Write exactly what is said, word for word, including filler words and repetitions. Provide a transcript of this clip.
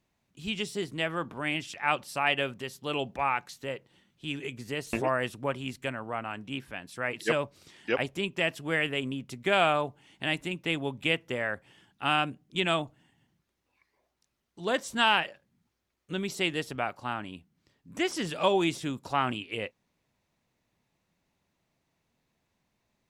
he just has never branched outside of this little box that he exists mm-hmm. as far as what he's going to run on defense, right? Yep. So yep. I think that's where they need to go, and I think they will get there. Um, you know, let's not – let me say this about Clowney. This is always who Clowney is.